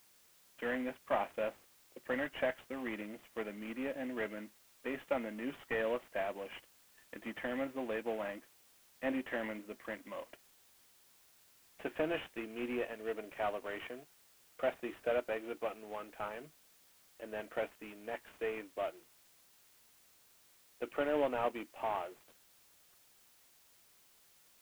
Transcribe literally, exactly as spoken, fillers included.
During this process, the printer checks the readings for the media and ribbon based on the new scale established. It determines the label length and determines the print mode. To finish the media and ribbon calibration, press the Setup Exit button one time, and then press the Next Save button. The printer will now be paused.